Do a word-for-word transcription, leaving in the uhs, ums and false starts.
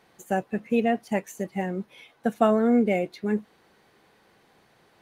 that Pepita texted him the following day to inform